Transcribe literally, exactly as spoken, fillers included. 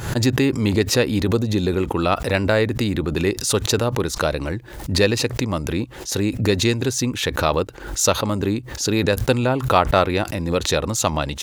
രാജ്യത്തെ മികച്ച ഇരുപത് ജില്ലകൾക്കുള്ള രണ്ടായിരത്തി ഇരുപതിലെ സ്വച്ഛതാ പുരസ്കാരങ്ങൾ ജലശക്തി മന്ത്രി ശ്രീ ഗജേന്ദ്ര സിംഗ് ഷെഖാവത്ത്, സഹമന്ത്രി ശ്രീ രത്തൻലാൽ കാട്ടാറിയ എന്നിവർ ചേർന്ന് സമ്മാനിച്ചു.